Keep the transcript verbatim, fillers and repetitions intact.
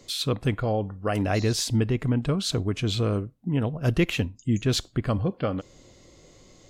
something called rhinitis medicamentosa, which is a, you know, addiction. You just become hooked on it.